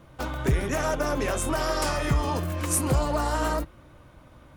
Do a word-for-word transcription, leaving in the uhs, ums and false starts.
Ты рядом, я знаю, снова